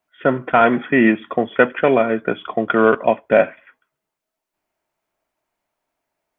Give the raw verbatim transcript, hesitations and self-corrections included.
Sometimes he is conceptualized as conqueror of death.